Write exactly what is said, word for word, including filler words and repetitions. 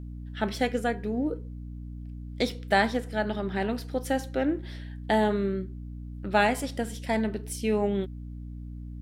habe ich halt gesagt, du, ich, da ich jetzt gerade noch im Heilungsprozess bin, ähm, weiß ich, dass ich keine Beziehung